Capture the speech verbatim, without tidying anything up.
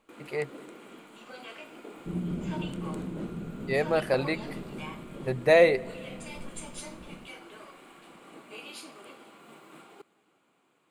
ايه؟ يا اما اخليك تتضايق.